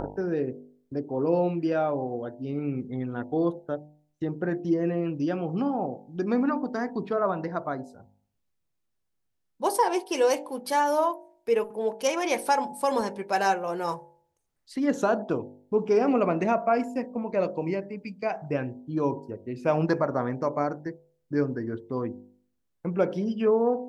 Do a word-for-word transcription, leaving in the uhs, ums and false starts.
parte de, de Colombia o aquí en, en la costa, siempre tienen, digamos, no, de menos que ustedes han escuchado la bandeja paisa. Vos sabés que lo he escuchado, pero como que hay varias far- formas de prepararlo, ¿no? Sí, exacto, porque digamos, la bandeja paisa es como que la comida típica de Antioquia, que es un departamento aparte de donde yo estoy. Por ejemplo, aquí yo